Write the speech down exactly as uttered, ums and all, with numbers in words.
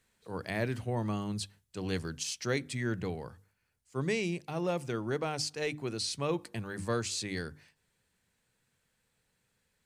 or added hormones delivered straight to your door. For me, I love their ribeye steak with a smoke and reverse sear.